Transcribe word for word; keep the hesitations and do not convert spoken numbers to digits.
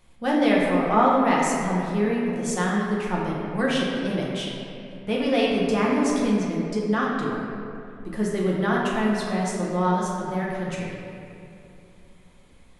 When therefore all the rest, upon the hearing of the sound of the trumpet, worshipped the image, they relate that Daniel's kinsmen did not do it, because they would not transgress the laws of their country.